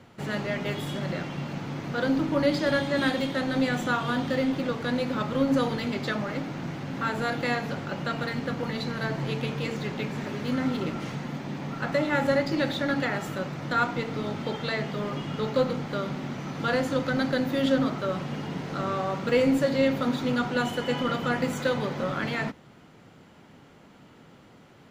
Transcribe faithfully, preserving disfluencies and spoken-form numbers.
झाल्या, डेथ्स झाल्या. परंतु पुणे शहरातल्या नागरिकांना मी असं आवाहन करेन की लोकांनी घाबरून जाऊ नये. ह्याच्यामुळे आजार काय आतापर्यंत पुणे शहरात एक एक केस डिटेक्ट झालेली नाहीये. आता ह्या आजाराची लक्षणं काय असतात? ताप येतो, खोकला येतो, डोकं दुखतं, बऱ्याच लोकांना कन्फ्युजन होतं, ब्रेनचं जे फंक्शनिंग आपलं असतं ते थोडंफार डिस्टर्ब होतं आणि